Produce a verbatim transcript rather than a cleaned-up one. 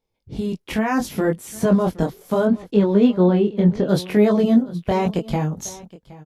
He transferred some of the funds illegally into Australian bank accounts.